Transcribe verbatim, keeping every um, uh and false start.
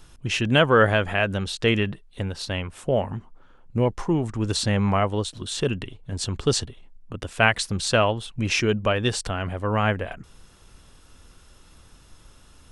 We should never have had them stated in the same form, nor proved with the same marvelous lucidity and simplicity, but the facts themselves we should by this time have arrived at.